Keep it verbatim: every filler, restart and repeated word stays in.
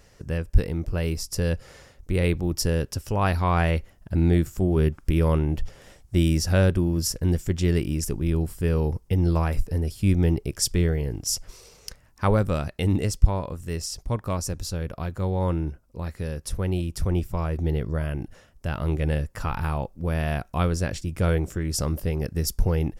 that they've put in place to be able to, to fly high and move forward beyond these hurdles and the fragilities that we all feel in life and the human experience. However, in this part of this podcast episode, I go on like a twenty, twenty-five minute rant that I'm going to cut out, where I was actually going through something at this point